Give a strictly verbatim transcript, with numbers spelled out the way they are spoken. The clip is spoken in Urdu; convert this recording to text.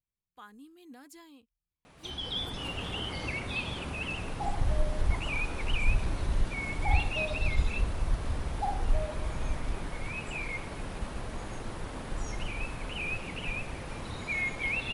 پانی میں نہ جائیں۔